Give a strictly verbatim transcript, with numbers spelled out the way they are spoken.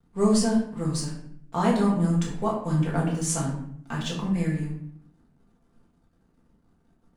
Rosa, Rosa, I don't know to what wonder under the sun I shall compare you.